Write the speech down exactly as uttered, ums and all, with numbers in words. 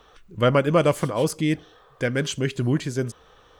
weil man immer davon ausgeht, der Mensch möchte multisensorisch